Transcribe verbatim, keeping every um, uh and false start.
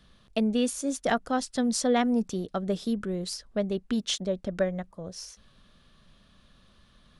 And this is the accustomed solemnity of the Hebrews when they pitch their tabernacles.